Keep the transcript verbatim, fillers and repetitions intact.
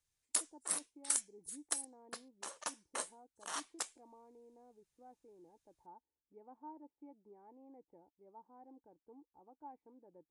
एकत्वस्य दृढीकरणानि व्यक्तिभ्यः कतिचित् प्रमाणेन विश्वासेन तथा व्यवहारस्य ज्ञानेन च व्यवहारं कर्तुम् अवकाशं ददति।